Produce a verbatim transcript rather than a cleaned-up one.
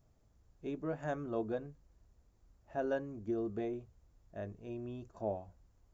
Abraham Logan Helen Gilbey and Amy Khor